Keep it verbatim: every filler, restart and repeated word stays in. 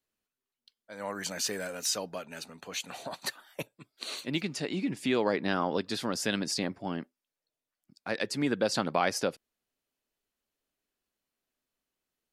And the only reason I say that, that sell button has been pushed in a long time. And you can t- you can feel right now, like just from a sentiment standpoint, I, to me, the best time to buy stuff